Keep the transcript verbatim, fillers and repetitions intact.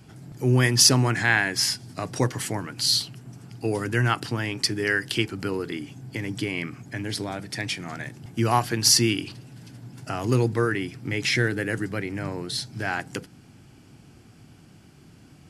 when someone has a poor performance or they're not playing to their capability in a game and there's a lot of attention on it, you often see uh, little birdie make sure that everybody knows that the